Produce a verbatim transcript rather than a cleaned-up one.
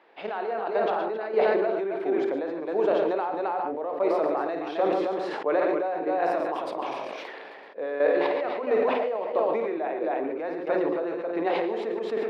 احنا عليها ما كانش عندنا اي احتمال غير الفوز، كان لازم نفوز عشان نلعب نلعب مباراه فيصل مع نادي الشمس، ولكن ده للاسف ما حصلش. الحقيقه كل التحيه والتقدير للاعيبه والجهاز الفني وقياده الكابتن يحيى يوسف يوسف